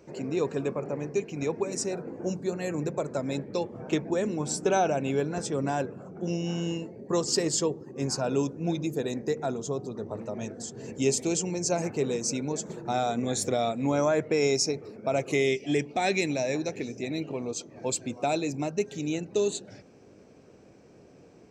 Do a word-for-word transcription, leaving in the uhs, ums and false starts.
Quindío, que el departamento del Quindío puede ser un pionero, un departamento que puede mostrar a nivel nacional un proceso en salud muy diferente a los otros departamentos. Y esto es un mensaje que le decimos a nuestra nueva E P S para que le paguen la deuda que le tienen con los hospitales, más de quinientos